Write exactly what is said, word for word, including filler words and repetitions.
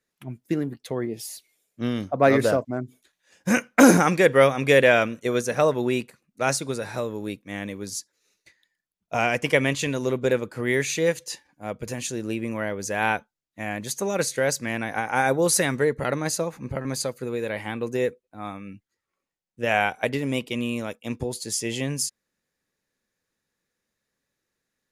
I'm feeling victorious. Mm, How about yourself, that. man? I'm good, bro. I'm good. Um, it was a hell of a week. Last week was a hell of a week, man. It was, uh, I think I mentioned a little bit of a career shift, uh, potentially leaving where I was at, and just a lot of stress, man. I, I, I will say I'm very proud of myself. I'm proud of myself for the way that I handled it. Um, that I didn't make any like impulse decisions.